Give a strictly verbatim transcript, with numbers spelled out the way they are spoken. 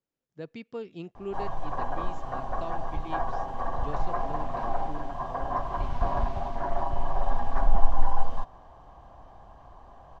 The people included in the list are Tom Phillips, Joseph Low and Khoo Oon Teik.